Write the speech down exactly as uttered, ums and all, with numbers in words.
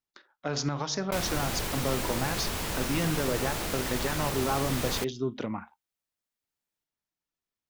Els negocis relacionats amb el comerç havien davallat perquè ja no arribaven vaixells d'ultramar.